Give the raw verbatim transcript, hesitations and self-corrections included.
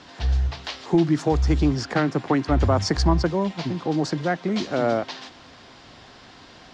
who, before taking his current appointment about six months ago, I think almost exactly, uh,